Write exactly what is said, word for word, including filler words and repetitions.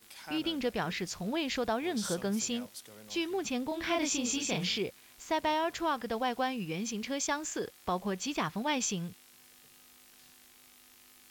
预定者表示从未收到任何更新。据目前公开的信息显示 ，Cybertruck 的外观与原型车相似，包括机甲风外形。